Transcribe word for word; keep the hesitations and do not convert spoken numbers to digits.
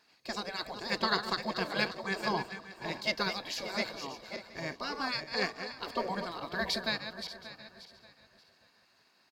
Και θα την ακούτε. Ε, τώρα που θα ακούτε, βλέπουμε εδώ. Ε, κοίτα εδώ τι σου δείχνω. Ε, πάμε. Ε, αυτό μπορείτε να το τρέξετε.